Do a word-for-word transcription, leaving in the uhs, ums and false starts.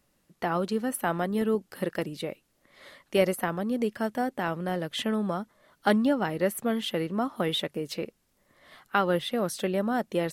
તાવ જેવા સામાન્ય રોગ ઘર કરી જાય, ત્યારે સામાન્ય દેખાતા તાવના લક્ષણોમાં અન્ય વાયરસ પણ શરીરમાં હોઈ શકે છે. આ વર્ષે ઓસ્ટ્રેલિયામાં અત્યાર